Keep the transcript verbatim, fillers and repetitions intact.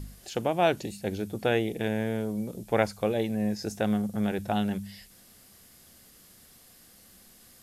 trzeba walczyć. Także tutaj po raz kolejny systemem emerytalnym